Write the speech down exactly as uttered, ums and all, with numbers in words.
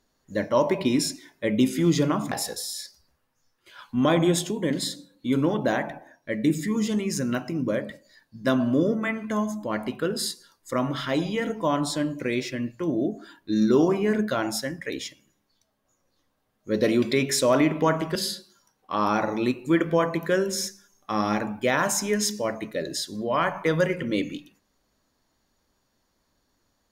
The topic is a diffusion of gases. My dear students, you know that a diffusion is nothing but the movement of particles from higher concentration to lower concentration. Whether you take solid particles or liquid particles or gaseous particles, whatever it may be.